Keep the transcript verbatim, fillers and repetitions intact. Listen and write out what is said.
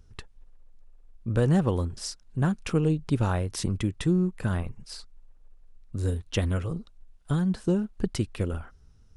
Benevolence naturally divides into two kinds, the general and the particular.